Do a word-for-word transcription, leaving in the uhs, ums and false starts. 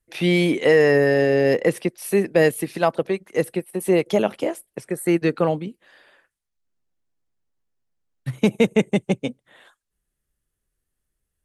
Puis, euh, est-ce que tu sais, ben, c'est philanthropique, est-ce que tu sais c'est quel orchestre? Est-ce que c'est de Colombie?